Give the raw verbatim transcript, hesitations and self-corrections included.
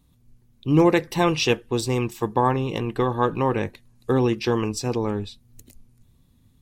Nordic Township was named for Barney and Gerhard Nordic, early German settlers.